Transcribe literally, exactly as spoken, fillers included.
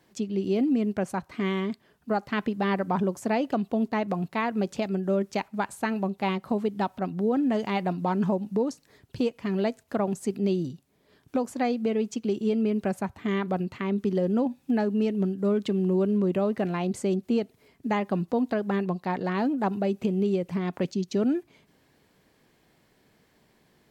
ជីកលីអៀនមានប្រសាសន៍ថារដ្ឋាភិបាលរបស់លោកស្រីកំពុងតែបង្កើតមជ្ឈមណ្ឌលចាក់វ៉ាក់សាំងបង្ការ កូវីដ ដប់ប្រាំបួន នៅឯតំបន់ Home Bush ភាគខាងលិចក្រុង Sydney លោកស្រី Berry Chiglian មានប្រសាសន៍ថាបន្ថែមពីលើនោះនៅមានមណ្ឌលចំនួនមួយរយកន្លែងផ្សេងទៀតដែលកំពុងត្រូវបានបង្កើតឡើងដើម្បីធានាថាប្រជាជន